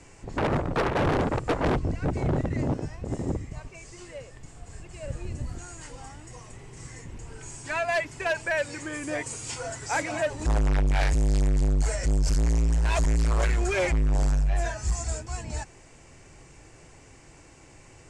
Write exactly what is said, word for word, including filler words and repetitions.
Y'all ain't stuck better than me, nigga. I can let you I'm pretty weak.